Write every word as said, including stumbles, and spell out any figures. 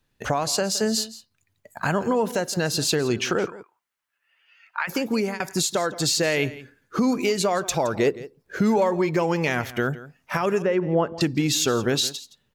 processes, I don't know if that's necessarily true. I think we have to start to say, who is our target? Who are we going after? How do they want to be serviced?